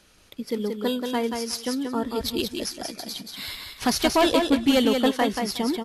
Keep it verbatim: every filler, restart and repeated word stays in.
It's a local file system or H D F S file system. First of all, it would be a local file system.